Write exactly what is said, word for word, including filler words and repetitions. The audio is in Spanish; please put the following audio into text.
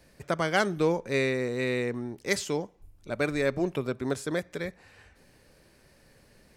está pagando eh, eso, la pérdida de puntos del primer semestre,